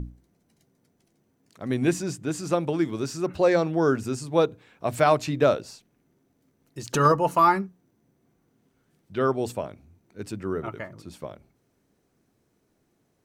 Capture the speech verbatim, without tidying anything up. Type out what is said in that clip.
I mean, this is this is unbelievable. This is a play on words. This is what a Fauci does. Is durable fine? Durable's fine. It's a derivative. Okay. It's just fine.